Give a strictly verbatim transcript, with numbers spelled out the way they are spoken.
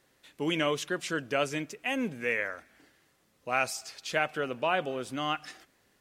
But we know Scripture doesn't end there. Last chapter of the Bible is not